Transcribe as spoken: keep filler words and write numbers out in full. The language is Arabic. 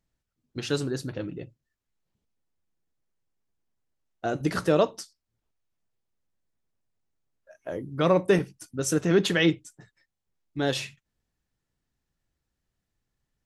مش لازم الاسم كامل يعني. اديك اختيارات. جرب تهبط بس ما تهبطش بعيد. ماشي.